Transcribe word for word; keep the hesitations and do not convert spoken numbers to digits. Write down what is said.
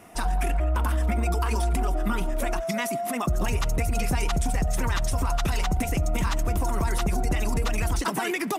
Make me go adios, dip low, money, frega, you nasty, flame up, light it. They see me get excited, two step, spin around, so fly, pilot. They say, been hot, wait for coronavirus. Nigga, who did that? Nigga, who did what? Nigga, that's my shit on fire. Nigga, don't